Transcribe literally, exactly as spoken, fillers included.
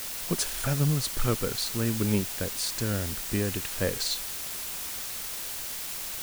What fathomless purpose lay beneath that stern, bearded face?